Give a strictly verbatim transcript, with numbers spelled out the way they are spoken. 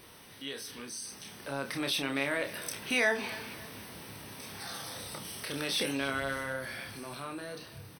Yes, please. Uh, Commissioner Merritt? Here. Commissioner Mohammed?